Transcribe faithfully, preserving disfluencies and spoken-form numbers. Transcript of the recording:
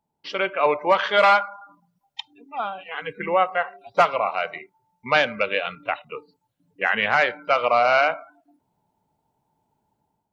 تشرك أو توخر، ما يعني في الواقع ثغرة هذه ما ينبغي أن تحدث. يعني هاي الثغرة